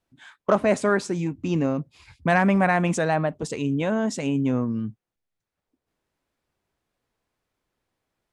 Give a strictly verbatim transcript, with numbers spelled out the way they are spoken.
professor sa U P, no? Maraming maraming salamat po sa inyo, sa inyong